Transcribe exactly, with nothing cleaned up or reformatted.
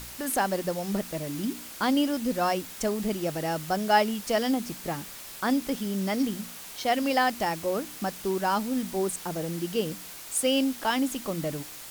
ಎರಡು ಸಾವಿರದ ಒಂಬತ್ತರಲ್ಲಿ ಅನಿರುದ್ಧ್ ರಾಯ್ ಚೌಧರಿಯವರ ಬಂಗಾಳಿ ಚಲನಚಿತ್ರ ಅಂತಹೀನ್‌ನಲ್ಲಿ ಶರ್ಮಿಳಾ ಟ್ಯಾಗೋರ್ ಮತ್ತು ರಾಹುಲ್ ಬೋಸ್ ಅವರೊಂದಿಗೆ ಸೇನ್ ಕಾಣಿಸಿಕೊಂಡರು.